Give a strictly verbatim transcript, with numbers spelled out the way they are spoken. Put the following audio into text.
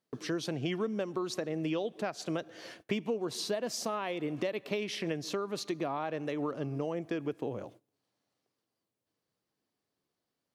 scriptures, and he remembers that in the Old Testament, people were set aside in dedication and service to God, and they were anointed with oil.